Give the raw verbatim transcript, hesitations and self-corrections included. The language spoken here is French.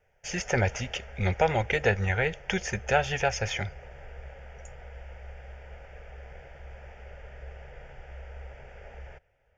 systématiques n'ont pas manqué d'admirer toutes ces tergiversations.